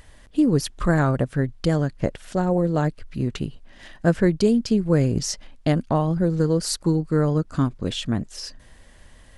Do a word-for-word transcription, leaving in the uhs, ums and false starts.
He was proud of her delicate, flower-like beauty, of her dainty ways, and all her little schoolgirl accomplishments.